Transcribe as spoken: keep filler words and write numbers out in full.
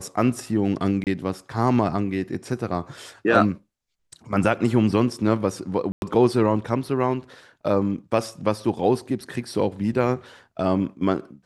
Anziehung angeht, was Karma angeht, et cetera. Ja. Ähm, man sagt nicht umsonst, ne, was what goes around comes around. Ähm, was, was du rausgibst, kriegst du auch wieder. Ähm, man,